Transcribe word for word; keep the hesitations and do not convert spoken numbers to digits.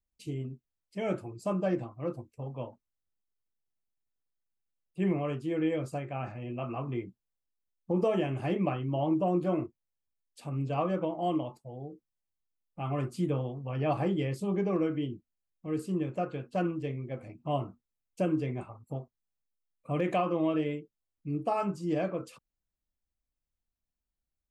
天，即係同心低頭，喺度同禱告。天父，我哋知道呢個世界係立立亂，好多人喺迷惘當中尋找一個安樂土，但我哋知道唯有喺耶穌基督裏邊，我哋先至得着真正嘅平安，真正嘅幸福。求你教導我哋，唔單止係一個